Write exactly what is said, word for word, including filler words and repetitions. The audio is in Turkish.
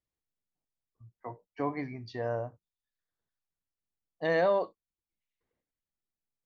Çok çok ilginç ya. E o